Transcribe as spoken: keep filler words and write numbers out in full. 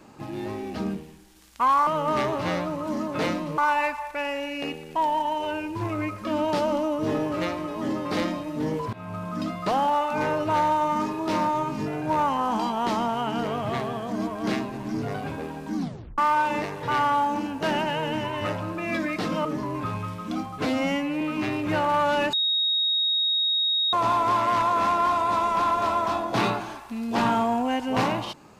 Oh, I prayed for miracles for a long, long while. I found that miracle in your smile. Now at last